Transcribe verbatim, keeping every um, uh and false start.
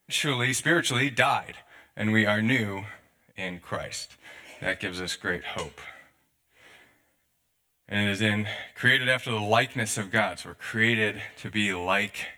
actually spiritually died, and we are new in Christ. That gives us great hope. And it is in created after the likeness of God. So we're created to be like